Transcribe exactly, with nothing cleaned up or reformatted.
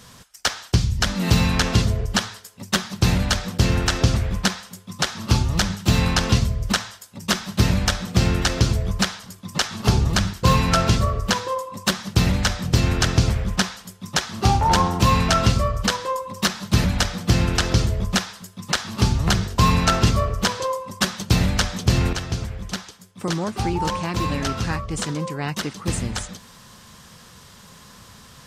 For more free vocabulary practice and interactive quizzes,